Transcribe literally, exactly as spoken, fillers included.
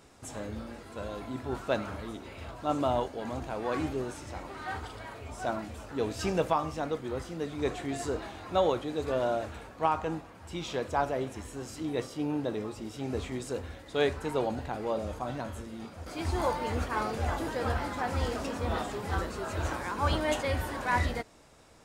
成的一部分而已。那么我们凯沃一直想想有新的方向，都比如说新的一个趋势。那我觉得这个 bra 跟 T 恤加在一起是一个新的流行、新的趋势，所以这是我们凯沃的方向之一。其实我平常就觉得不穿内衣是一件很舒服的事情，然后因为这一次 bra 的